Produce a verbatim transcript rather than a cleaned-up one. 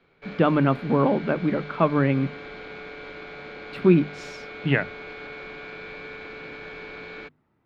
dumb enough world that we are covering tweets. Yeah.